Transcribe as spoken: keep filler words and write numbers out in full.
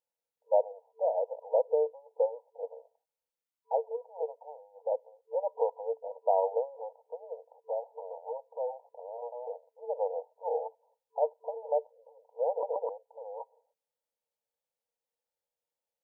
but instead let there be thanksgiving. I think you would agree that the inappropriate and foul language being expressed in the workplace, community, and even in the schools has pretty much degenerated to